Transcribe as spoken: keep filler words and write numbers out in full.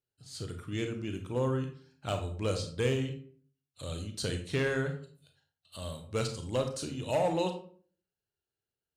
To the Creator be the glory. Have a blessed day. Uh, you take care. Uh, best of luck to you. All those